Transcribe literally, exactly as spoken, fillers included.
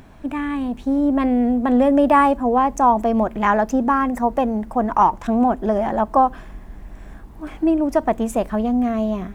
ไม่ได้พี่มันมันเลื่อนไม่ได้เพราะว่าจองไปหมดแล้วแล้วที่บ้านเขาเป็นคนออกทั้งหมดเลยแล้วก็ไม่รู้จะปฏิเสธเขายังไงอ่ะ